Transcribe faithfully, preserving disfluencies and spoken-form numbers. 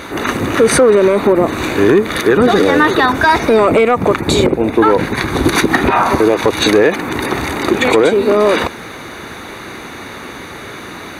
そうじゃないほら。え？エラじゃない？そうじゃなきゃお母さん。いや、エラこっち。本当だ。エラこっちで？これ？違う。